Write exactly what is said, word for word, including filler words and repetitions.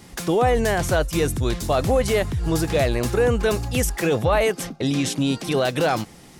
актуально, соответствует погоде, музыкальным трендам и скрывает лишний килограмм.